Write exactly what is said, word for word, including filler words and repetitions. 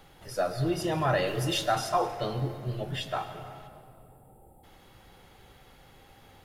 Azuis e amarelos está saltando um obstáculo.